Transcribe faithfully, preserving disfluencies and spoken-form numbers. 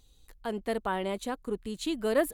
अंतरपाळण्याच्या कृतीची गरज